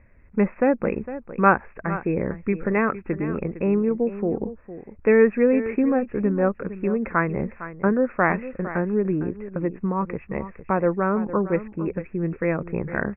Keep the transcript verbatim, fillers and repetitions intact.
Miss Sedley must, I fear, be pronounced to be an amiable fool. There is really too much of the milk of human kindness, unrefreshed and unrelieved of its mawkishness by the rum or whiskey of human frailty in her.